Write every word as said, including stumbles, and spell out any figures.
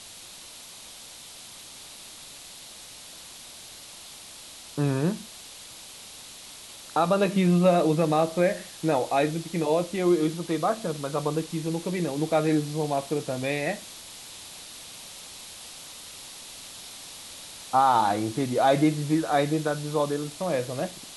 Uhum. A banda Kiss usa, usa máscara, é? Não, a Slipknot eu, eu escutei bastante, mas a banda Kiss eu nunca vi, não. No caso, eles usam máscara também, é? Ah, entendi. A identidade, a identidade visual deles são essa, né?